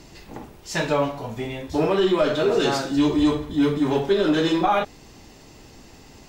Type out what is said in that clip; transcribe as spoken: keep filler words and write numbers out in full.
Center on convenience. Normally you are a journalist. You, you, you, you've opinionated.